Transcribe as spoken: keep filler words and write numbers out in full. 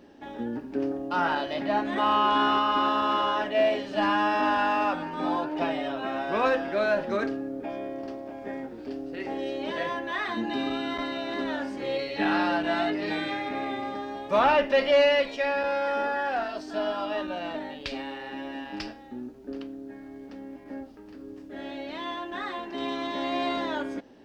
Allez demander à mon père. Good, good, that's good. Votre petit cœur serait le mien.